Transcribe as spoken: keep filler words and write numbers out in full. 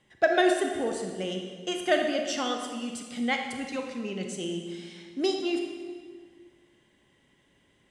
But most importantly, it's going to be a chance for you to connect with your community, meet new